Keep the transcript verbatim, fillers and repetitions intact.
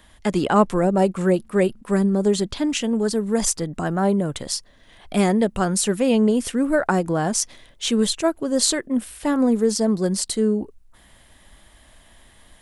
At the opera, my great-great-grandmother's attention was arrested by my notice, and upon surveying me through her eyeglass, she was struck with a certain family resemblance to